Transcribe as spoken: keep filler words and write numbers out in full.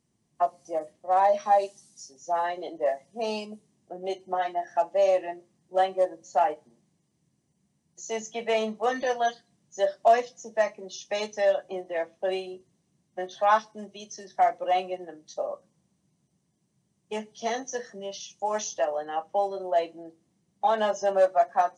hab der Freiheit zu sein in der Heim und mit meinen Chaveren längere Zeiten. Es ist gewesen wunderlich, sich aufzuwecken später in der Früh und trachten, wie zu verbringen am Tag. Ihr könnt sich nicht vorstellen, auf vollen Leben, ohne Sommervakanz